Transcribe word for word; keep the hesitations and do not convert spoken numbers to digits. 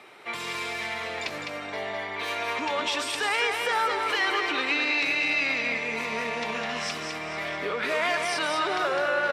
Won't you say something, please? Your head's so hurt.